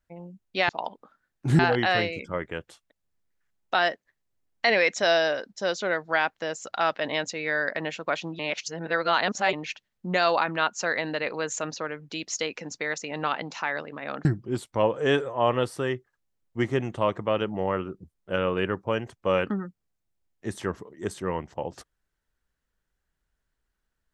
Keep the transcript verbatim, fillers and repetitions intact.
Yeah, fault. Who are you trying to target? But anyway, to to sort of wrap this up and answer your initial question, there were changed. No, I'm not certain that it was some sort of deep state conspiracy and not entirely my own. It's probably it, honestly, we can talk about it more at a later point, but mm-hmm. it's your it's your own fault.